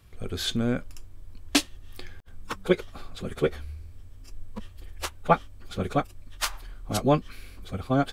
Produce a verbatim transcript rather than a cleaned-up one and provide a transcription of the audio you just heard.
Load a snare. Click, slowly click. Clap, slowly clap. Hi-hat one, slowly hi-hat.